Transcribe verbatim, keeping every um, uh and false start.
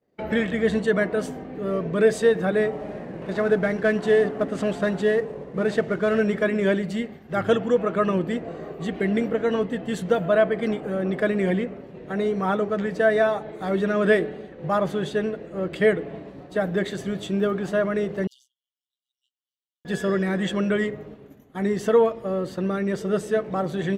Pre लिटिगेशनचे matters बरेचसे झाले, त्याच्यामध्ये बँकांचे पतसंस्थांचे बरेचसे प्रकरणं निकाली निघाली, जी दाखलपूर्व प्रकरणं होती, जी पेंडिंग प्रकरणं होती तीसुद्धा बऱ्यापैकी नि निकाली निघाली. आणि महालोकादलीच्या या आयोजनामध्ये बार असोसिएशन खेडचे अध्यक्ष श्रीयुत शिंदे वकील साहेब आणि त्यांची सर्व न्यायाधीश मंडळी आणि सर्व सन्माननीय सदस्य बार असोसिएशन